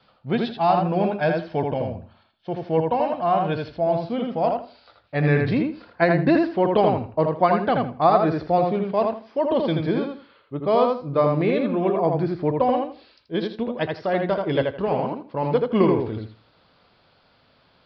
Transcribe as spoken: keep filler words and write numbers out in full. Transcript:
which are known as photon. So photon are responsible for energy, and this photon or quantum are responsible for photosynthesis, because the main role of this photon is to excite the electron from the chlorophyll.